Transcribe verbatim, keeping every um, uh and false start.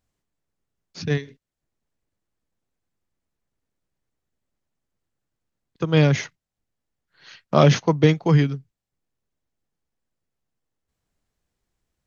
Sim, também acho. Acho que ficou bem corrido.